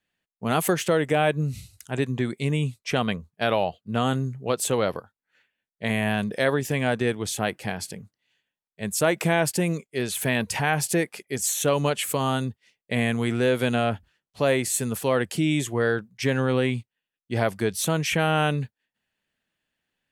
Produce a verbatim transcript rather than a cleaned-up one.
When I first started guiding, I didn't do any chumming at all, none whatsoever. And everything I did was sight casting. And sight casting is fantastic. It's so much fun. And we live in a place in the Florida Keys where generally you have good sunshine.